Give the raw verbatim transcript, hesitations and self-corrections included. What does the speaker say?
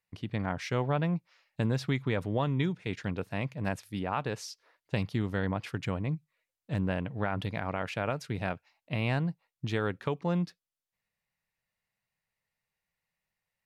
keeping our show running. And this week we have one new patron to thank, and that's Viatis. Thank you very much for joining. And then rounding out our shoutouts, we have Anne, Jared Copeland,